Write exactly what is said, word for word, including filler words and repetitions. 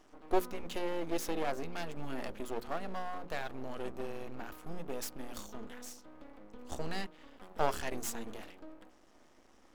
گفتیم که یه سری از این مجموعه اپیزودهای ما در مورد مفهومی به اسم خونه است. خونه آخرین سنگره.